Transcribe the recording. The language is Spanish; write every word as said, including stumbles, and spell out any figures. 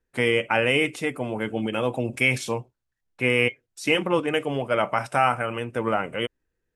que a leche, como que combinado con queso, que siempre lo tiene como que la pasta realmente blanca.